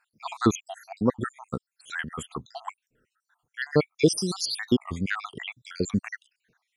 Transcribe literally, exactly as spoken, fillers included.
This is the city of Galilee,